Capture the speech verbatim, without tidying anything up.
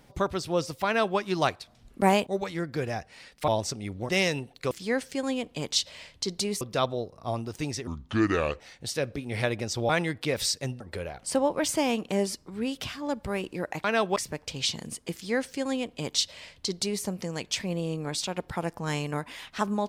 purpose was to find out what you liked. Right. Or what you're good at. Follow something you weren't. Then go. If you're feeling an itch to do double on the things that you're good at instead of beating your head against the wall. Find your gifts and you're good at. So what we're saying is recalibrate your Find out what expectations. If you're feeling an itch to do something like training or start a product line or have multiple